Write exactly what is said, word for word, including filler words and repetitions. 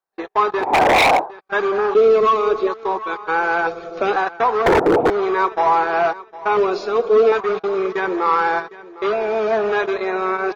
قد فالمغيرات صبحا فأثرن به نقعا فوسطن به جمعا إن الإنسان